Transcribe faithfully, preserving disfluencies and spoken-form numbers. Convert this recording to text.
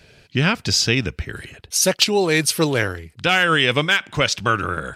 You have to say the period. Sexual aids for Larry. Diary of a MapQuest murderer.